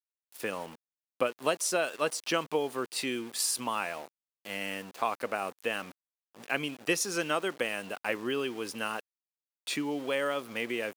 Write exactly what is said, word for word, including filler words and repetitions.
film. But let's uh, let's jump over to Smile and talk about them. I mean, this is another band that I really was not too aware of. Maybe I've